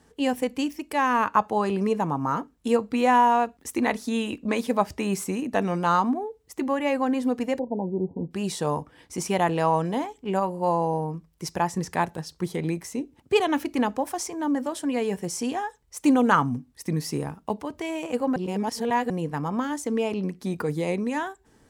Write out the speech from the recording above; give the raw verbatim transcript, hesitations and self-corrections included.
Υιοθετήθηκα από Ελληνίδα μαμά, η οποία στην αρχή με είχε βαφτίσει, ήταν ονά μου. Στην πορεία οι γονείς μου, επειδή έπρεπε να γυρίσουν πίσω στη Σιέρα Λεόνε, λόγω της πράσινης κάρτας που είχε λήξει, πήραν αυτή την απόφαση να με δώσουν για υιοθεσία στην ονά μου, στην ουσία. Οπότε εγώ με έμασολα γνίδα μαμά σε μια ελληνική οικογένεια.